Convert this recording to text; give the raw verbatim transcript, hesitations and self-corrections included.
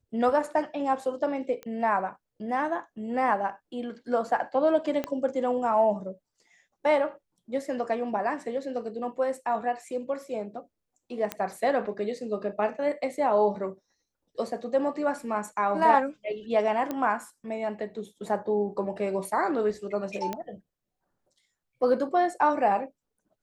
no gastan en absolutamente nada, nada, nada, y lo, o sea, todo lo quieren convertir en un ahorro, pero yo siento que hay un balance, yo siento que tú no puedes ahorrar cien por ciento y gastar cero, porque yo siento que parte de ese ahorro, o sea, tú te motivas más a ahorrar claro. y a ganar más mediante tus, o sea, tú como que gozando, disfrutando ese dinero. Porque tú puedes ahorrar